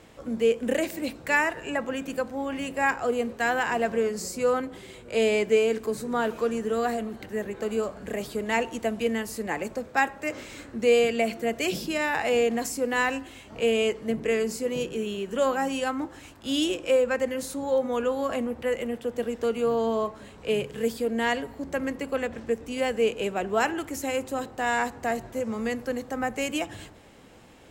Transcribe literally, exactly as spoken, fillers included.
de refrescar la política pública orientada a la prevención eh, del consumo de alcohol y drogas en nuestro territorio regional y también nacional. Esto es parte de la estrategia eh, nacional eh, de prevención y, y drogas, digamos, y eh, va a tener su homólogo en, nuestra, en nuestro territorio eh, regional, justamente con la perspectiva de evaluar lo que se ha hecho hasta, hasta este momento en esta materia,